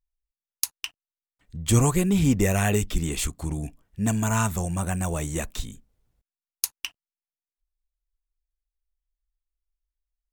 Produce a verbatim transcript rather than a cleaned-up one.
Njoroge nĩ hĩndĩ ararĩkirie cukuru na marathomaga na Waiyaki.